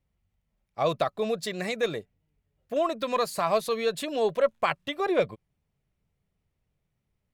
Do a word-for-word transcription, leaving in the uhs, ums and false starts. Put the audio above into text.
ଆଉ ତାକୁ ମୁଁ ଚିହ୍ନାଇ ଦେଲେ, ପୁଣି ତୁମର ସାହସ ବି ଅଛି ମୋ ଉପରେ ପାଟି କରିବାକୁ?